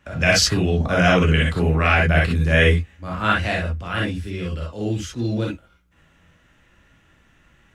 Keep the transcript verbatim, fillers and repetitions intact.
That's cool. That would have been a cool ride back in the day. My aunt had a Bonneville, the old school one.